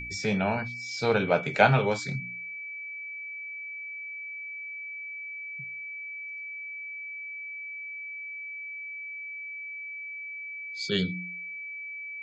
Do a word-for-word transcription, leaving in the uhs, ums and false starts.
Sí, ¿no? Es sobre el Vaticano, algo así. Sí.